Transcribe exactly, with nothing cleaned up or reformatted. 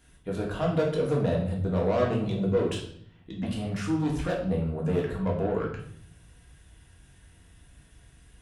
If the conduct of the men had been alarming in the boat, it became truly threatening when they had come aboard.